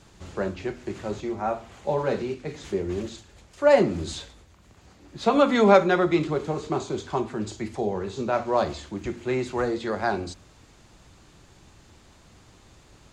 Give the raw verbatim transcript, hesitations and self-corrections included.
friendship because you have already experienced friends. Some of you have never been to a Toastmasters conference before, isn't that right? Would you please raise your hands?